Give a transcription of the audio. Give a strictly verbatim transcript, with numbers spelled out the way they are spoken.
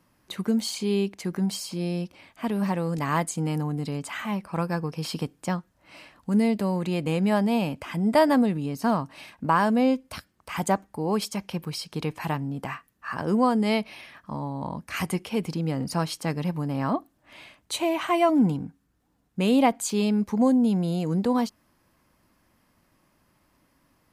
조금씩 조금씩 하루하루 나아지는 오늘을 잘 걸어가고 계시겠죠? 오늘도 우리의 내면의 단단함을 위해서 마음을 탁 다잡고 시작해 보시기를 바랍니다. 아, 응원을 어, 가득 해드리면서 시작을 해보네요. 최하영님, 매일 아침 부모님이 운동하시